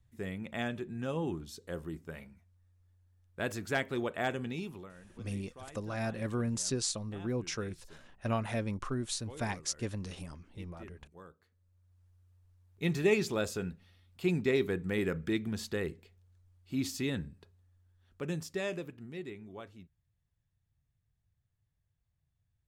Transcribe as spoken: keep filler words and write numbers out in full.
everything and knows everything. That's exactly what Adam and Eve learned. Me, if the lad ever insists on the real truth and on having proofs and facts given to him, he muttered. In today's lesson, King David made a big mistake. He sinned. But instead of admitting what he